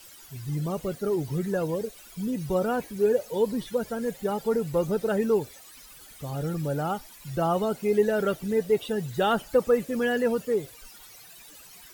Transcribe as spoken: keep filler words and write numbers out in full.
विमापत्र उघडल्यावर मी बराच वेळ अविश्वासाने त्याकडे बघत राहिलो, कारण मला दावा केलेल्या रकमेपेक्षा जास्त पैसे मिळाले होते.